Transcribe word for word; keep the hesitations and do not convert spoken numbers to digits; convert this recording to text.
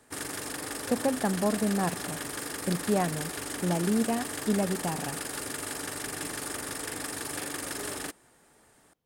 Toca el tambor de marco, el piano, la lira y la guitarra.